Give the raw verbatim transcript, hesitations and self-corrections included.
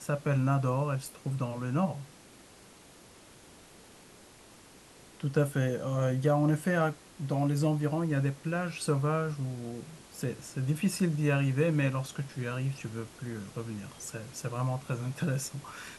s'appelle Nador, elle se trouve dans le nord. Tout à fait. Euh, il y a en effet, à- dans les environs, il y a des plages sauvages où c'est c'est difficile d'y arriver, mais lorsque tu y arrives, tu veux plus revenir. C'est c'est vraiment très intéressant.